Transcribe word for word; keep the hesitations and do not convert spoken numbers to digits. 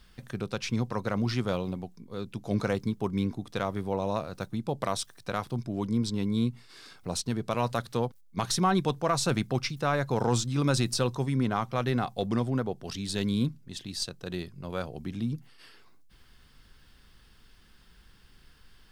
k dotačního programu Živel, nebo tu konkrétní podmínku, která vyvolala takový poprask, která v tom původním znění vlastně vypadala takto. Maximální podpora se vypočítá jako rozdíl mezi celkovými náklady na obnovu nebo pořízení, myslí se tedy nového obydlí,